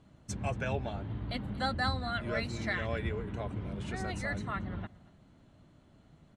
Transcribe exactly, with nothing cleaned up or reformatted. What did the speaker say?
It's a Belmont. It's the Belmont you racetrack. You have no idea what you're talking about. It's just that what you're talking about.